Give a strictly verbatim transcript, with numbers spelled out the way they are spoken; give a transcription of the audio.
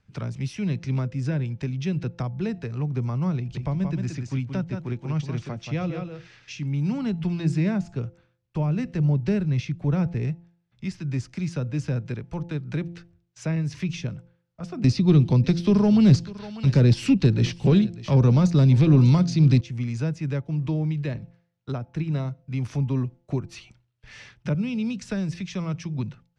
Transmisiune, climatizare inteligentă, tablete în loc de manuale, echipamente de securitate cu recunoaștere facială și minune dumnezeiască, toalete moderne și curate, este descris adesea de reporteri drept science fiction. Asta, desigur, în contextul românesc, în care sute de școli au rămas la nivelul maxim de civilizație de acum două mii de ani, latrina din fundul curții. Dar nu e nimic science fiction la ciugud.